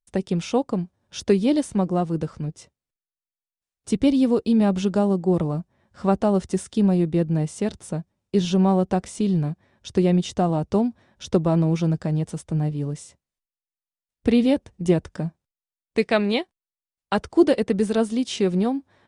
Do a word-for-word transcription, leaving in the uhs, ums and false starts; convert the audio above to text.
с таким шоком, что еле смогла выдохнуть. Теперь его имя обжигало горло, хватало в тиски мое бедное сердце и сжимало так сильно, что я мечтала о том, чтобы оно уже наконец остановилось. «Привет, детка. Ты ко мне?» Откуда это безразличие в нем,